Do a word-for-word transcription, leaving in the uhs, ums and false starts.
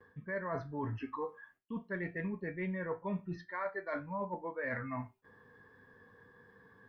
Nell'impero asburgico tutte le tenute vennero confiscate dal nuovo governo.